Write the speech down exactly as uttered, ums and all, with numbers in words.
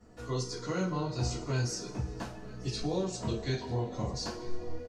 Across the current mountains frequency, it works to get more cars.